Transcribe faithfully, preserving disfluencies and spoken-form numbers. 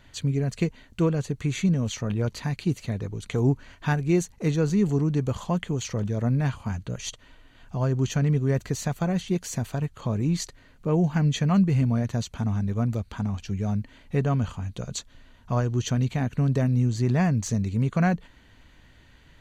می‌گیرد که دولت پیشین استرالیا تاکید کرده بود که او هرگز اجازه ورود به خاک استرالیا را نخواهد داشت. آقای بوچانی میگوید که سفرش یک سفر کاری است و او همچنان به حمایت از پناهندگان و پناهجویان ادامه خواهد داد. آقای بوچانی که اکنون در نیوزیلند زندگی می‌کند،